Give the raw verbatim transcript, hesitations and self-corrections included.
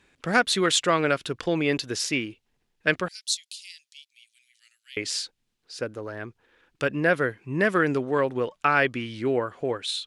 Perhaps you are strong enough to pull me into the sea, and perhaps you can beat me when we run a race," said the lamb. "But never, never in the world will I be your horse."